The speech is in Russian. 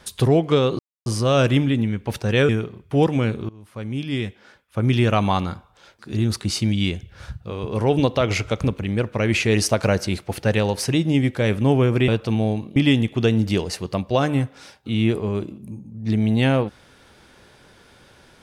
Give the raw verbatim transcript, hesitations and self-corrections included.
строго за римлянами, повторяю, формы фамилии, фамилии Романа, римской семьи. Ровно так же, как, например, правящая аристократия их повторяла в средние века и в новое время. Поэтому фамилия никуда не делась в этом плане. И для меня